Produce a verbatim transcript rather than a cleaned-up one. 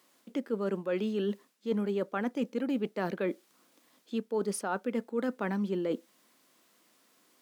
வீட்டுக்கு வரும் வழியில் என்னுடைய பணத்தை திருடி விட்டார்கள். இப்போது சாப்பிடக்கூட பணம் இல்லை.